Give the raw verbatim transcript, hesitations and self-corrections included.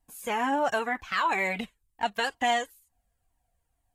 so overpowered about this.